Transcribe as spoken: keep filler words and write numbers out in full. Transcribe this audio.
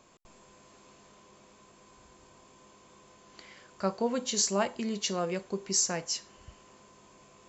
какого числа или человеку писать